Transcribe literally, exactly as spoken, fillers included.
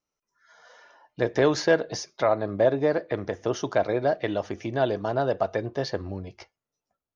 Leutheusser-Schnarrenberger empezó su carrera en la oficina alemana de patentes en Múnich.